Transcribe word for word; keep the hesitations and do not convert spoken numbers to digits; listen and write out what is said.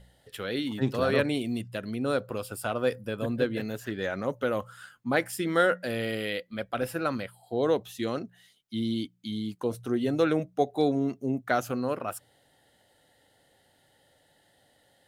hecho, ¿eh? Y sí, todavía claro. ni, ni termino de procesar de, de dónde viene esa idea, ¿no? Pero Mike Zimmer eh, me parece la mejor opción y, y construyéndole un poco un, un caso, ¿no? Ras-